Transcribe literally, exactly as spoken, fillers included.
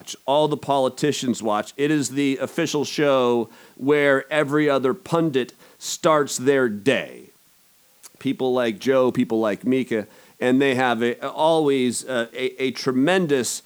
all the politicians watch. It is the official show where every other pundit starts their day. People like Joe, people like Mika, and they have a, always uh, a, a tremendous